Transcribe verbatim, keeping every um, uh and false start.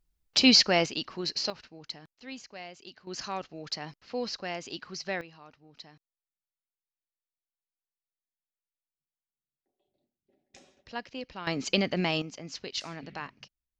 two squares equals soft water, three squares equals hard water, four squares equals very hard water. Plug the appliance in at the mains and switch on at the back.